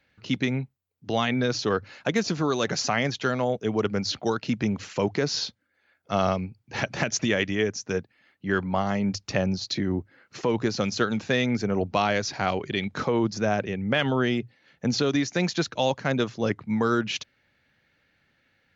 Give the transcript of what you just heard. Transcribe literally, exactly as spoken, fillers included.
scorekeeping blindness, or I guess if it were like a science journal, it would have been scorekeeping focus. Um, that, that's the idea. It's that your mind tends to focus on certain things and it'll bias how it encodes that in memory. And so these things just all kind of like merged